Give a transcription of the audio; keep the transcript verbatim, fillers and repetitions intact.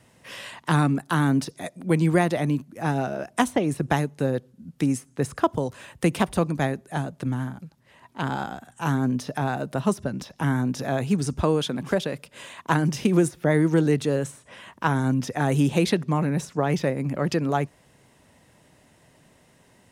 Um, and when you read any uh, essays about the these this couple, they kept talking about uh, the man. Uh, and uh, the husband, and uh, he was a poet and a critic, and he was very religious, and uh, he hated modernist writing or didn't like